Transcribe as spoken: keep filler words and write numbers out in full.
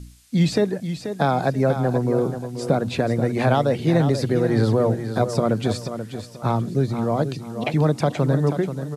You said you said uh, at the opener when we started chatting that you had other hidden disabilities as well outside of just um, losing your eye. Do you want to touch on them real quick?